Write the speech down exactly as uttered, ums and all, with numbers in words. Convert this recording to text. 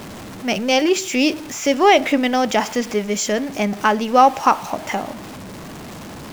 McNally Street, Civil and Criminal Justice Division and Aliwal Park Hotel.